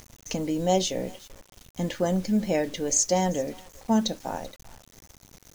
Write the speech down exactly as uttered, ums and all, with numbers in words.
can be measured, and when compared to a standard, quantified.